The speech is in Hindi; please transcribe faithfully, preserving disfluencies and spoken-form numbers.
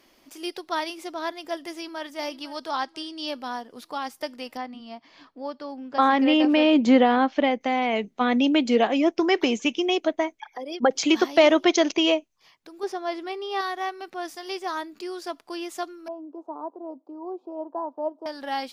मछली तो पानी से बाहर निकलते से ही मर जाएगी, वो तो आती ही नहीं है बाहर, उसको आज तक देखा नहीं है। वो तो उनका सीक्रेट पानी है फिर। में जिराफ रहता है, पानी में जिराफ, यह तुम्हें बेसिक ही नहीं पता है। अरे मछली तो भाई, पैरों पे चलती है। तुमको समझ में नहीं आ रहा है, मैं पर्सनली जानती हूँ सबको, ये सब मैं इनके साथ रहती हूँ, शेर का अफेयर चल रहा है।